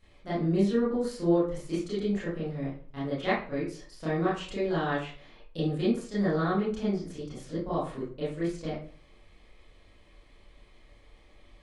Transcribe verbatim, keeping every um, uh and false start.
That miserable sword persisted in tripping her, and the jackboots, so much too large, evinced an alarming tendency to slip off with every step.